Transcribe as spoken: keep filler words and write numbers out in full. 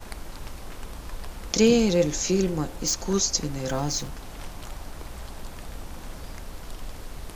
трейлер фильма искусственный разум